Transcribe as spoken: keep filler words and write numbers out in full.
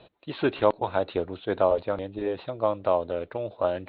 第四条，过海铁路隧道将连接香港岛的中环